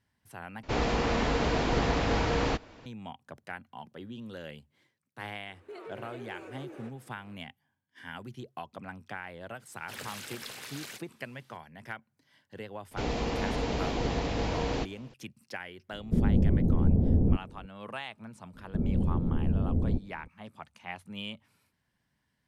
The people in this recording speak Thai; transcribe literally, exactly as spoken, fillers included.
สถานการณ์ไม่เหมาะกับการออกไปวิ่งเลยแต่เราอยากให้คุณผู้ฟังเนี่ยหาวิธีออกกำลังกายรักษาความฟิตคีปฟิตกันไว้ก่อนนะครับเรียกว่าฟังเราเลี้ยงจิตใจเติมไฟกันไปก่อนมาราธอนแรกนั้นสำคัญและมีความหมายแล้วเราก็อยากให้พอดแคสต์นี้